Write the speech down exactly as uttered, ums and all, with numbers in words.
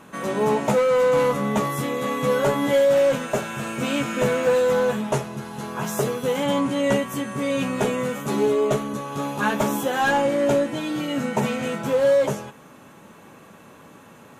Oh, glory to your name, keep it running. I surrender to bring you fame. I desire that you be praised.